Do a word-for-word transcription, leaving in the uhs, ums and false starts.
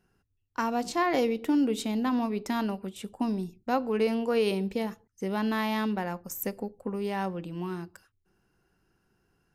Abakyala ebitundu kyenda mu bitaano ku kikumi bagula engoye empya ze banaayambala ku Ssekukkulu ya buli mwaka.